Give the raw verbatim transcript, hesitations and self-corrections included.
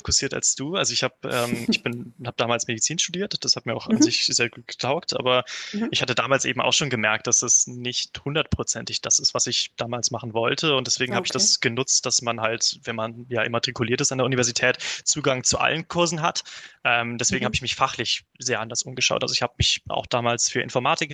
fokussiert als du. Also ich habe ähm, ich bin habe damals Medizin studiert, das hat mir auch mhm. an sich sehr gut getaugt, aber mhm. ich hatte damals eben auch schon gemerkt, dass es nicht hundertprozentig das ist, was ich damals machen wollte, und deswegen okay. habe ich das genutzt, dass man halt, wenn man ja immatrikuliert ist an der Universität, Zugang zu allen Kursen hat. Ähm, deswegen mhm. habe ich mich fachlich sehr anders umgeschaut. Also ich habe mich auch damals für Informatik